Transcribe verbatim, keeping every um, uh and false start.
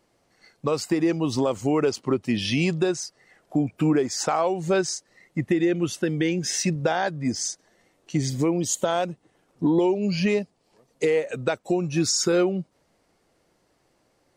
Nós teremos lavouras protegidas, culturas salvas e teremos também cidades que vão estar longe é, da condição